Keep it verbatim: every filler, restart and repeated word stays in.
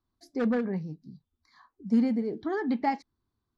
Stable रहेगी। धीरे-धीरे थोड़ा-सा डिटैच